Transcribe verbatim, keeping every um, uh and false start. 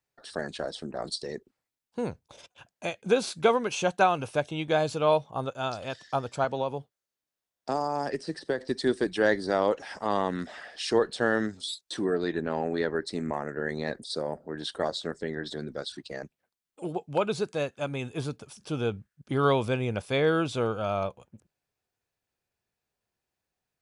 franchise from downstate. Hmm. Eh, this government shutdown affecting you guys at all on the uh, at, on the tribal level? Uh, it's expected to if it drags out. Um, short term, it's too early to know. We have our team monitoring it, so we're just crossing our fingers, doing the best we can. Wh- What is it that I mean? Is it the, to the Bureau of Indian Affairs or uh,